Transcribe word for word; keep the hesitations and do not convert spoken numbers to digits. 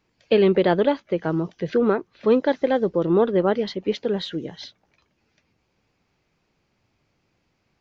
El emperador azteca Moctezuma fue encarcelado por mor de varias epístolas suyas.